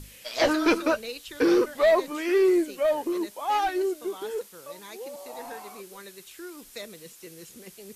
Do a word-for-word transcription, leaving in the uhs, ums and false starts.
nature lover bro, and a please, truth seeker, bro. And a Why feminist philosopher, and I consider her to be one of the true feminists in this in